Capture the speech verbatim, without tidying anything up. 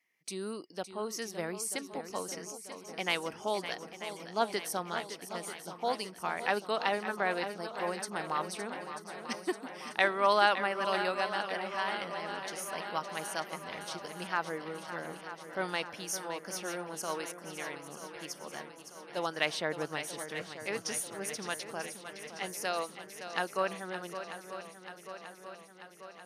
do the poses, very simple poses, and I would hold them. And I loved it so much because the holding part, I would go, I remember I would like go into my mom's room. I would roll out my little yoga mat that I had, and I would just like lock myself in there. And she'd let me have her room for, for my peaceful, because her room was always cleaner and more peaceful than the one that I shared with my sister. It was just, it was too much clutter. And so I would go in her room and